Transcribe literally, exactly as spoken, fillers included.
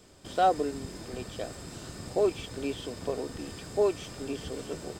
Саблю на плечах. Хочет лесу порубить, хочет лесу загубить.